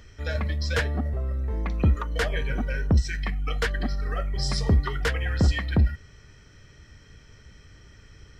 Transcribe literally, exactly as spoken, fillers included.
That being said, it required a, a second look because the run was so good when he received it.